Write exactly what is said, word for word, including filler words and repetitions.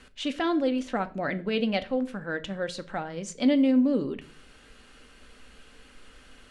She found Lady Throckmorton waiting at home for her to her surprise, in a new mood.